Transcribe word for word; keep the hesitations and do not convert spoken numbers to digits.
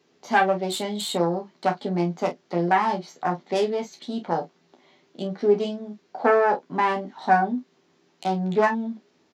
television show documented the lives of various people, including Koh Mun Hong and Yong